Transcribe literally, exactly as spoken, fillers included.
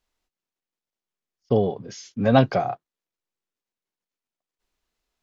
そうですね。なんか、